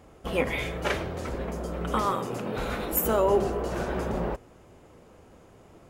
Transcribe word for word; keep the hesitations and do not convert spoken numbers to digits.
Here. Um, so